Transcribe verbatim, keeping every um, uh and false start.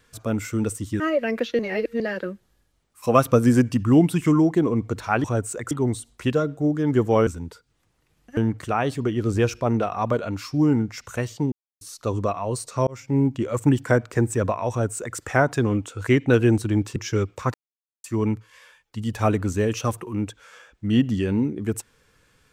Weisbein, schön, dass Sie hier sind. Hi, danke schön, ja, für die Ladung. Frau Weisbein, Sie sind Diplompsychologin und beteiligt als Erziehungspädagogin. Wir wollen sind. Wir wollen gleich über Ihre sehr spannende Arbeit an Schulen sprechen, uns darüber austauschen. Die Öffentlichkeit kennt Sie aber auch als Expertin und Rednerin zu den Themen Partizipation, digitale Gesellschaft und Medien. Wir